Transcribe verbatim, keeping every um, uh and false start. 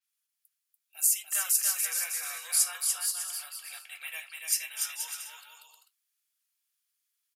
La cita se celebra cada dos años durante la primera quincena de agosto.